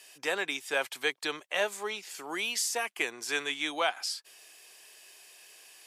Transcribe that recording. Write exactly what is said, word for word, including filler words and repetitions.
identity theft victim every three seconds in the U S